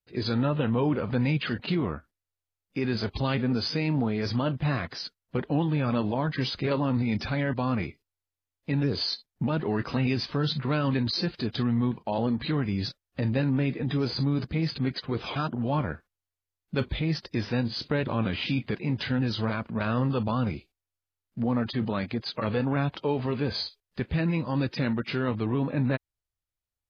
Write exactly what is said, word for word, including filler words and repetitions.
is another mode of the nature cure. It is applied in the same way as mud packs, but only on a larger scale on the entire body. In this, mud or clay is first ground and sifted to remove all impurities, and then made into a smooth paste mixed with hot water. The paste is then spread on a sheet that in turn is wrapped round the body. One or two blankets are then wrapped over this, depending on the temperature of the room and